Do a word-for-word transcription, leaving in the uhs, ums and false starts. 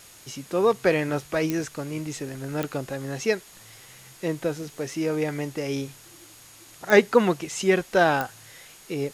y todo, pero en los países con índice de menor contaminación. Entonces pues sí, obviamente ahí hay como que cierta eh,